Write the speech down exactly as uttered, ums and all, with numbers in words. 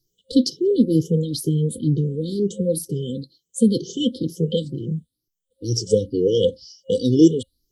to turn away from their sins and to run towards God so that He could forgive them. That's exactly right. And leaders